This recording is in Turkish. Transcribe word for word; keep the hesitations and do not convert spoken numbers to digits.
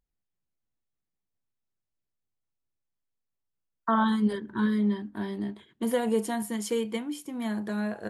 Aynen, aynen, aynen. Mesela geçen sene şey demiştim ya, daha